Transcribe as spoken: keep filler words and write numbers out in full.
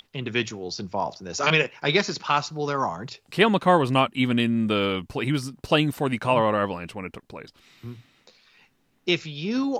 individuals involved in this. I mean, I guess it's possible there aren't. Cale Makar was not even in the play. He was playing for the Colorado Avalanche when it took place. If you